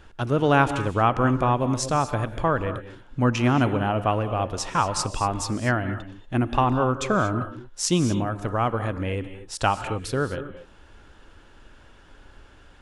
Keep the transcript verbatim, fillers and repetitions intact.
A little after the robber and Baba Mustapha had parted, Morgiana went out of Ali Baba's house upon some errand, and upon her return, seeing the mark the robber had made, stopped to observe it.